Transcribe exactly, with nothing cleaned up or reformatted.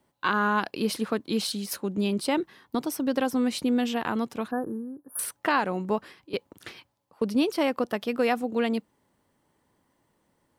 A jeśli, cho- jeśli schudnięciem, no to sobie od razu myślimy, że ano trochę z karą, bo je- chudnięcia jako takiego ja w ogóle nie